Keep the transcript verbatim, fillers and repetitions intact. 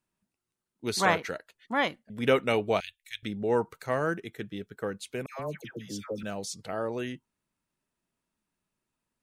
with Star right. Trek. Right. We don't know what. It could be more Picard. It could be a Picard spinoff. It could be something else entirely.